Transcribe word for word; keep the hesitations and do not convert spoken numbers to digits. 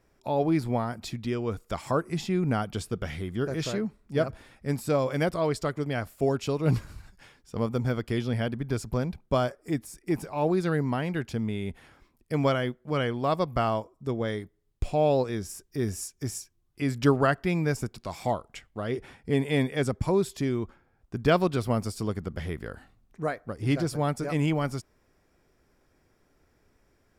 always want to deal with the heart issue, not just the behavior that's issue. Right. Yep. yep. And so, and that's always stuck with me. I have four children. Some of them have occasionally had to be disciplined, but it's, it's always a reminder to me. And what I, what I love about the way Paul is, is, is, is directing this at the heart, right? And, and as opposed to the devil just wants us to look at the behavior. Right. Right. He exactly. just wants it. Yep. And he wants us